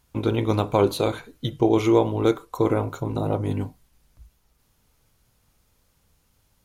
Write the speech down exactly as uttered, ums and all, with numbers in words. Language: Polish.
do niego na palcach i położyła mu lekko rękę na ramieniu.